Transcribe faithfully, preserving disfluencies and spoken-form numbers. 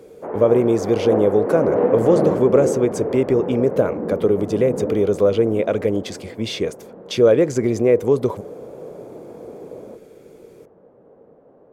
Во время извержения вулкана в воздух выбрасывается пепел и метан, который выделяется при разложении органических веществ. Человек загрязняет воздух